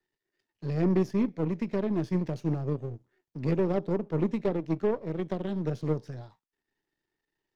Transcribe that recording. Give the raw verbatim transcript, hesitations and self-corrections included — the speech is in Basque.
Lehenbizi politikaren ezintasuna dugu, gero dator politikarekiko herritarren deslotzea.